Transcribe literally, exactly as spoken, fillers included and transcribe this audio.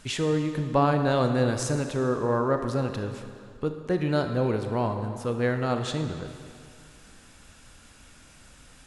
Be sure you can buy now and then a senator or a representative, but they do not know it is wrong, and so they are not ashamed of it.